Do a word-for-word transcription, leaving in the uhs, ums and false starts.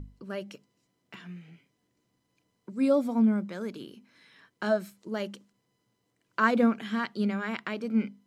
like um, real vulnerability of like, I don't have, you know, I, I didn't